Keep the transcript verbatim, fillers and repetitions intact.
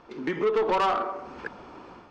বিব্রত করা